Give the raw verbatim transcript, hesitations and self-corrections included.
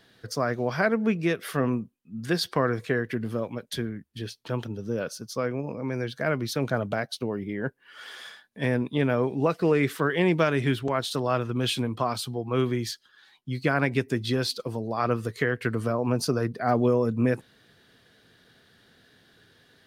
It's like, well, how did we get from this part of the character development to just jump into this? It's like, well, I mean, there's got to be some kind of backstory here. And, you know, luckily for anybody who's watched a lot of the Mission Impossible movies, you got to get the gist of a lot of the character development. So they, I will admit,